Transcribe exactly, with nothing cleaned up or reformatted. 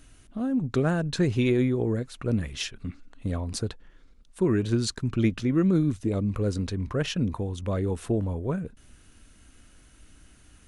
"I'm glad to hear your explanation," he answered, "for it has completely removed the unpleasant impression caused by your former words."